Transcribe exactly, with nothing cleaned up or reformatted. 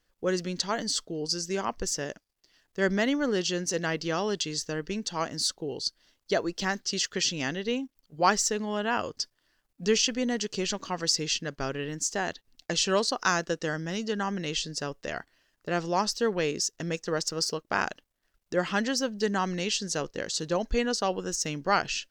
What is being taught in schools is the opposite. There are many religions and ideologies that are being taught in schools, yet we can't teach Christianity? Why single it out? There should be an educational conversation about it instead. I should also add that there are many denominations out there that have lost their ways and make the rest of us look bad. There are hundreds of denominations out there, so don't paint us all with the same brush.